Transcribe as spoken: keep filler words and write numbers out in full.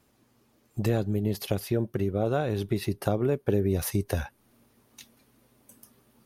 De administración privada, es visitable previa cita.